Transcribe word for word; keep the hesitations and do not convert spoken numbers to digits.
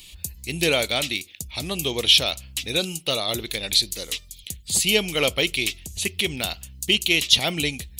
ಇಂದಿರಾ ಗಾಂಧಿ ಹನ್ನೊಂದು ವರ್ಷ ನಿರಂತರ ಆಳ್ವಿಕೆ ನಡೆಸಿದ್ದರು. ಸಿಎಂಗಳ ಪೈಕಿ ಸಿಕ್ಕಿಂನ ಪಿ ಕೆ ಚಾಮ್ಲಿಂಗ್